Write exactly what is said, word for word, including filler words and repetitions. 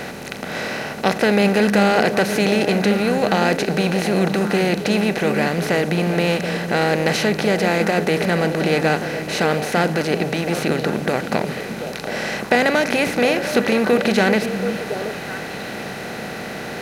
अख्तर मेंगल का तफसीली इंटरव्यू आज बीबीसी उर्दू के टीवी प्रोग्राम सरबीन में नशर किया जाएगा। देखना मत भूलिएगा शाम सात बजे BBC Urdu dot com. Panama case में सुप्रीम कोर्ट की जानिब